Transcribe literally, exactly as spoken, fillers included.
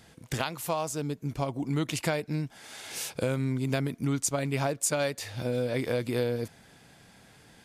Drangphase mit ein paar guten Möglichkeiten, ähm, gehen dann mit null zwei in die Halbzeit, äh, äh,